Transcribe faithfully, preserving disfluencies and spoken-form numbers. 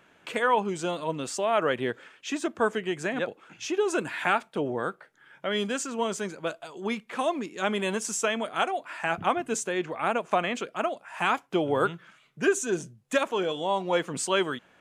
Carol, who's on the slide right here, she's a perfect example. Yep. She doesn't have to work. I mean, this is one of those things, but we come, I mean, and it's the same way. I don't have, I'm at this stage where I don't financially, I don't have to work. Mm-hmm. This is definitely a long way from slavery.